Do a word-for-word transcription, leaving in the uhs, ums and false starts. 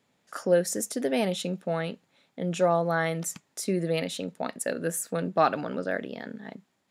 closest to the vanishing point and draw lines to the vanishing point. So this one, bottom one, was already in. I